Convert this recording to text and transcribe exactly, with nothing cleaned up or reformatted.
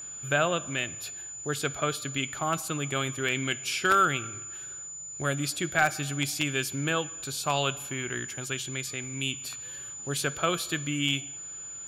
development. We're supposed to be constantly going through a maturing, where in these two passages we see this milk to solid food, or your translation may say meat. We're supposed to be